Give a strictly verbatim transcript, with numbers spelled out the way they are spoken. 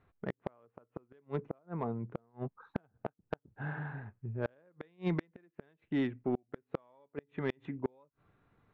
Como é que fala? Sabe fazer muito lá, né, mano? Então, é bem, bem interessante que, tipo, o pessoal aparentemente gosta